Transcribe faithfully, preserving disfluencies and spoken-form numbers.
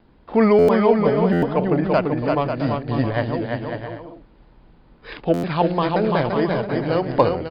คุณรู้ไหมว่าผมอยู่กับบริษัทนี้มากี่ปีแล้วผมทำมาตั้งแต่บริษัทเริ่มเปิด